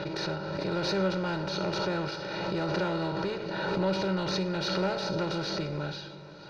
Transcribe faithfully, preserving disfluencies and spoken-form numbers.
i les seves mans, els peus i el trau del pit mostren els signes clars dels estigmes.